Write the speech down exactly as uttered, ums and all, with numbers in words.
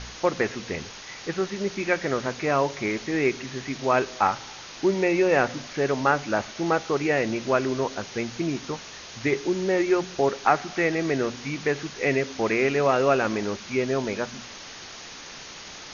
por B sub n. Eso significa que nos ha quedado que f de x es igual a un medio de a sub cero más la sumatoria de n igual uno hasta infinito de un medio por a sub n menos i b sub n por e elevado a la menos i n omega sub.